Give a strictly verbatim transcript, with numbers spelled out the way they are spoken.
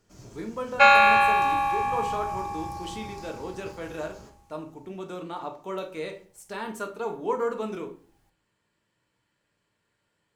Wimbledon ಗೆಲ್ಲೋ shot ಹೊಡೆದು ಖುಷಿಲಿದ್ದ Roger Federer ತಮ್ಮ ಕುಟುಂಬದವ್ರನ್ನ ಅಪ್ಕೊಳ್ಳಕ್ಕೆ stands ಹತ್ರ ಓಡೋಡ್ ಬಂದ್ರು.